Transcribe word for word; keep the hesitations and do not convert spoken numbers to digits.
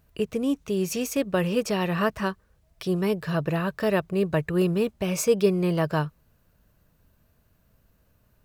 इतनी तेजी से बढ़े जा रहा था कि मैं घबरा कर अपने बटुए में पैसे गिनने लगा।